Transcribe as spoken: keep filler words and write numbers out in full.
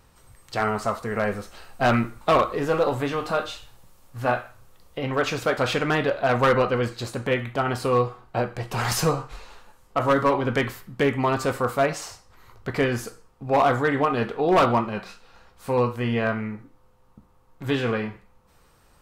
jamming myself through lasers. Um, oh, is a little visual touch that, in retrospect, I should have made a robot that was just a big dinosaur, a big dinosaur, a robot with a big, big monitor for a face. Because what I really wanted, all I wanted for the um, visually,